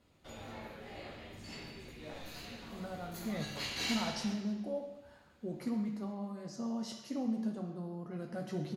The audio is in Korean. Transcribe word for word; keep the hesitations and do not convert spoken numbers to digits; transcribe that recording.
올라가는 게 저는 아침에는 꼭 오 킬로미터에서 십 킬로미터 정도를 갖다 조깅